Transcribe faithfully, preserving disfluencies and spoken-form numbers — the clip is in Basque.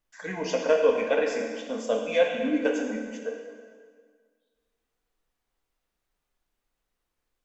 Skribu sakratuak ekarri zituzten zaldiak irudikatzen dituzte.